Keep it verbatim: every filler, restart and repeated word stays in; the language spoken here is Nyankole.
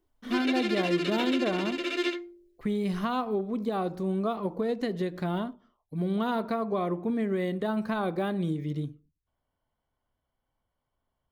Ihanga rya Uganda kwiha obu ryatunga okwetegyeka omu mwaka gwa rukumi rwenda nkaaga n'ibiri.